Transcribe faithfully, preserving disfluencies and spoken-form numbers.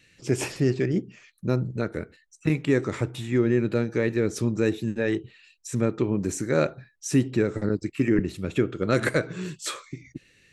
説明書に、なん、なんか、せんきゅうひゃくはちじゅうよねんの段階では存在しないスマートフォンですが、スイッチは必ず切るようにしましょうとか、なんか、そういう